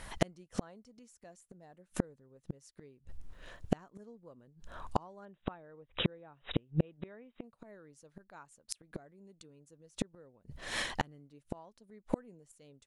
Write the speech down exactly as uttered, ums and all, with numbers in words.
and declined to discuss the matter further with Miss Greeb. That little woman, all on fire with curiosity, made various inquiries of her gossips regarding the doings of Mister Berwin, and in default of reporting the same to